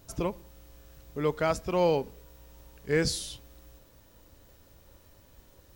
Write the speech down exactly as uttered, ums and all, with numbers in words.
Castro. Julio Castro es